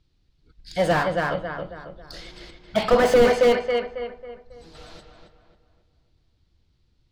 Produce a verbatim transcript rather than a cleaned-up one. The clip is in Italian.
Esatto, esatto, esatto. È come se, se-